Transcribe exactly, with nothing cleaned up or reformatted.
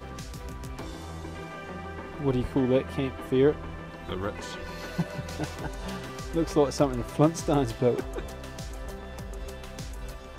What do you call that camp, Ferret? The Ritz. Looks like something the Flintstones built.